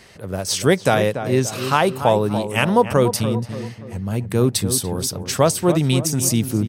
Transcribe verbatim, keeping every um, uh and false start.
of that strict diet is high-quality animal protein and my go-to source of trustworthy meats and seafood